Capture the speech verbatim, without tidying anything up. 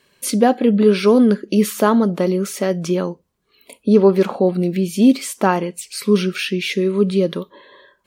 себя приближенных и сам отдалился от дел. Его верховный визирь, старец, служивший еще его деду,